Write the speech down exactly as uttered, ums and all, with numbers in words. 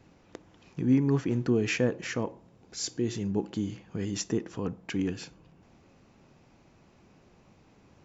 we moved into a shared shop space in Boat Quay where he stayed for three years